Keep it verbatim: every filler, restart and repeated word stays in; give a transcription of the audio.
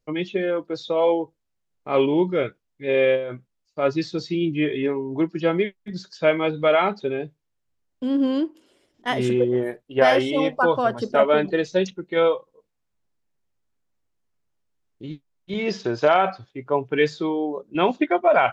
Normalmente é, o pessoal aluga, é, faz isso assim, de, em um grupo de amigos que sai mais barato, né? Uhum. É, tipo, eles E, e fecham o aí, poxa, mas pacote para estava tudo. interessante porque eu, i- isso, exato, fica um preço, não fica barato,